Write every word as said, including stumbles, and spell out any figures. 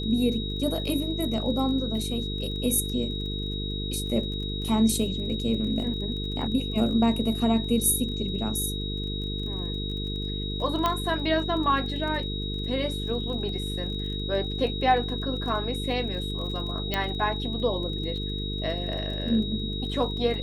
bir yeri ya da evimde de odamda da şey eski işte kendi şehrimdeki evimde. Hı hı. Yani bilmiyorum, belki de karakteristiktir biraz. Hmm. O zaman sen biraz da macera perest ruhlu birisin. Böyle tek bir yerde takılı kalmayı sevmiyorsun o zaman. Yani belki bu da olabilir. Ee, hmm. Birçok yer